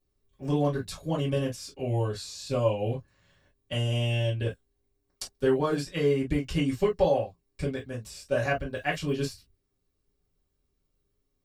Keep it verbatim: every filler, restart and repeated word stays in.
a little under twenty minutes or so. And there was a big K U football commitment that happened actually just